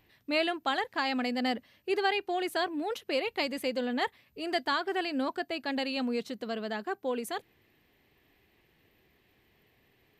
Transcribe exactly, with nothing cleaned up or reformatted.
மேலும் பலர் காயமடைந்தனர். இதுவரை போலீசார் மூன்று பேரை கைது செய்துள்ளனர். இந்த தாக்குதலின் நோக்கத்தை கண்டறிய முயற்சித்து வருவதாக போலீசார்